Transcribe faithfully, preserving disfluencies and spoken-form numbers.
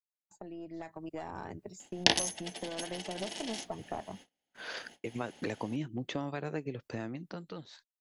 salir la comida entre cinco o quince dólares, la verdad es que no es tan cara. Es más, la comida es mucho más barata que el hospedamiento entonces.